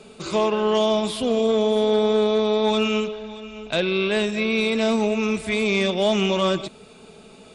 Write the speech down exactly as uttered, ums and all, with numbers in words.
الرسول الذين هم في غمرة